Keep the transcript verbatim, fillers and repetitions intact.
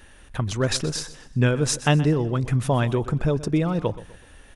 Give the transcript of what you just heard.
becomes restless, nervous and ill when confined or compelled to be idle.